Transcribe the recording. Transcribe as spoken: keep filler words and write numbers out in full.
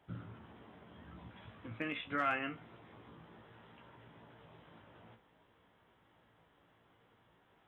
and finish drying.